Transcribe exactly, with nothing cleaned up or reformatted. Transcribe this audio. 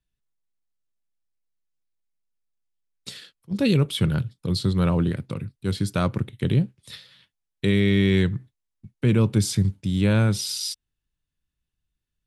Fue un taller opcional, entonces no era obligatorio. Yo sí estaba porque quería. Eh, pero te sentías